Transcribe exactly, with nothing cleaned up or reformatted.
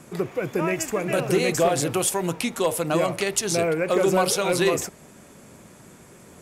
The, at the no, next one. But the there, guys, one. It was from a kick-off and no yeah. one catches no, it. Over Marcel Z.